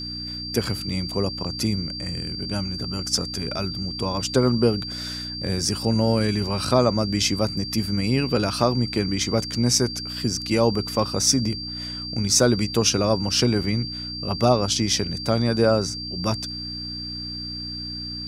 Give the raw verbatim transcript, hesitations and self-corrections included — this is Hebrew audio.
תכף נהיים כל הפרטים, וגם נדבר קצת על דמותו. הרב שטרנברג, זיכרונו לברכה, למד בישיבת נתיב מאיר, ולאחר מכן בישיבת כנסת חזקיהו בכפר חסידים. הוא ניסה לביתו של הרב משה לוין, רבה הראשי של נתניה דאז, ובת